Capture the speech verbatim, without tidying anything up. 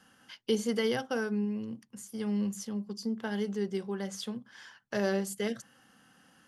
Et c'est d'ailleurs, hem, si on si on continue de parler de des relations, heu, c'est d'ailleurs